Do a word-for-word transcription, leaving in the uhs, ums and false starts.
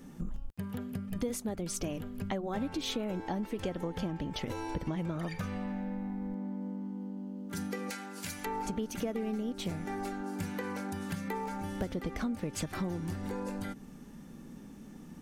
This Mother's Day, I wanted to share an unforgettable camping trip with my mom. To be together in nature, but with the comforts of home.